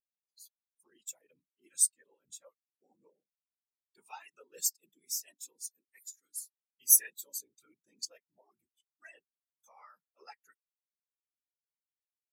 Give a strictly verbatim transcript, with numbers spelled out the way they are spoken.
For each item, eat a Skittle and shout, "Oh no." Divide the list into essentials and extras. Essentials include things like mortgage, rent, car, electric.